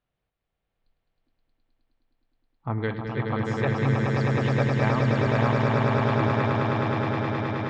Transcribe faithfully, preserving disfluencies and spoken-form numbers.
I'm going to click on settings, push that down, down, down.